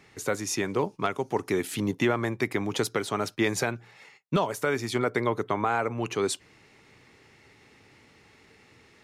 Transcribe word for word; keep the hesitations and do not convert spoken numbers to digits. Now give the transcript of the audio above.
estás diciendo, Marco, porque definitivamente que muchas personas piensan, no, esta decisión la tengo que tomar mucho después.